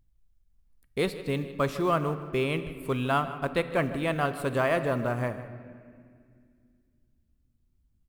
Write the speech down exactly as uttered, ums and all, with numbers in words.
ਇਸ ਦਿਨ ਪਸ਼ੂਆਂ ਨੂੰ ਪੇਂਟ, ਫੁੱਲਾਂ ਅਤੇ ਘੰਟੀਆਂ ਨਾਲ ਸਜਾਇਆ ਜਾਂਦਾ ਹੈ।